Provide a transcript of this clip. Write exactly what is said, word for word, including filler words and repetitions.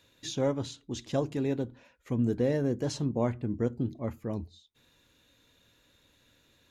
service was calculated from the day they disembarked in Britain or France.